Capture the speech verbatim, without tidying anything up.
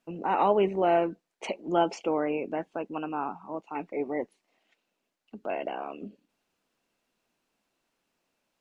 Um, I always love t Love Story. That's like one of my all-time favorites. But um,